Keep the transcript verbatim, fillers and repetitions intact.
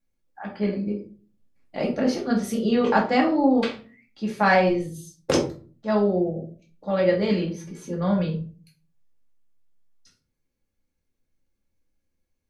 Aquele. É impressionante, assim. E o- até o que faz. Que é o colega dele, esqueci o nome.